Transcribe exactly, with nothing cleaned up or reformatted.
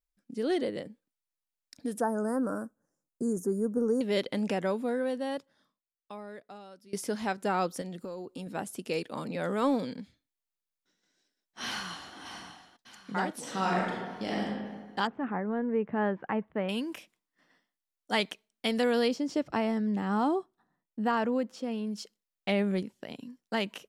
deleted it. The dilemma is, do you believe it and get over with it? Or uh, do you still have doubts and go investigate on your own? That's hard. Yeah. That's a hard one because I think, like, in the relationship I am now, that would change everything. Like,